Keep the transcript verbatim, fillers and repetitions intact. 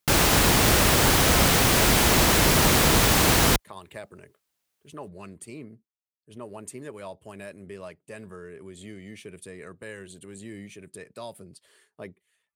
Colin Kaepernick. There's no one team. There's no one team that we all point at and be like, Denver, it was you. You should have taken, or Bears, it was you. You should have taken Dolphins. Like,